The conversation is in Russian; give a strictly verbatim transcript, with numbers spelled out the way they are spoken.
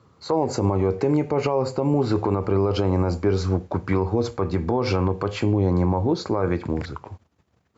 Солнце мое, ты мне, пожалуйста, музыку на приложение на Сберзвук купил. Господи Боже, но почему я не могу славить музыку?